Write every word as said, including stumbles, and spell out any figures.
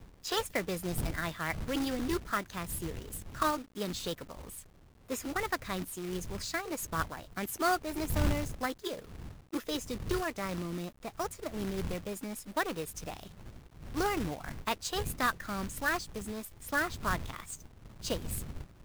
Chase for Business and iHeart bring you a new podcast series called The Unshakables. This one-of-a-kind series will shine a spotlight on small business owners like you, who faced a do-or-die moment that ultimately made their business what it is today. Learn more at chase.com slash business slash podcast. Chase,